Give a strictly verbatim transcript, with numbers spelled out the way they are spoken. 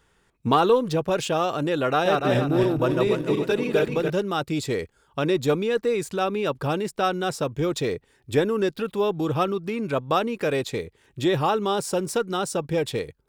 માલોમ ઝફર શાહ અને લડાયત મહેમૂદ બંને ઉત્તરી ગઠબંધનમાંથી છે અને જમિયત એ ઇસ્લામી અફઘાનિસ્તાનના સભ્યો છે જેનું નેતૃત્વ બુરહાનુદ્દીન રબ્બાની કરે છે, જે હાલમાં સંસદના સભ્ય છે.